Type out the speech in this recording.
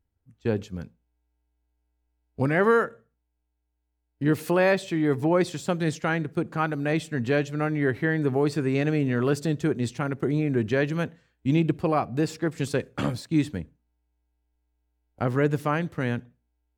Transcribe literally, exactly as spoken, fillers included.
judgment. Whenever your flesh or your voice or something is trying to put condemnation or judgment on you, you're hearing the voice of the enemy and you're listening to it and he's trying to bring you into judgment, you need to pull out this scripture and say, excuse me, I've read the fine print.